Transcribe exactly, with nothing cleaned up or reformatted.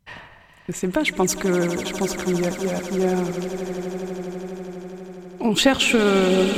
Je sais pas, je pense que je pense qu'il y a, il y a, il y a... On cherche... Euh...